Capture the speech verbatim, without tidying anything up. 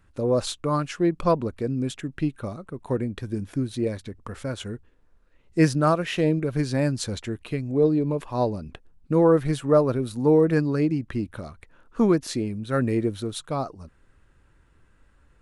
Though a staunch Republican, Mister Peacock, according to the enthusiastic professor, is not ashamed of his ancestor, King William of Holland, nor of his relatives Lord and Lady Peacock, who, it seems, are natives of Scotland.